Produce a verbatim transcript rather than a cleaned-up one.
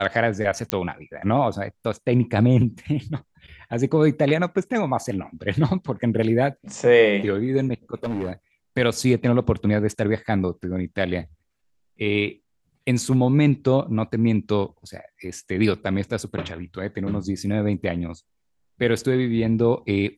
trabajar desde hace toda una vida, ¿no? O sea, entonces técnicamente, ¿no? Así como de italiano, pues tengo más el nombre, ¿no? Porque en realidad, Sí, yo he vivido en México toda mi vida, pero sí he tenido la oportunidad de estar viajando, te digo, en Italia. Eh, en su momento, no te miento, o sea, este, digo, también está súper chavito, ¿eh? Tengo unos diecinueve veinte años, pero estuve viviendo eh,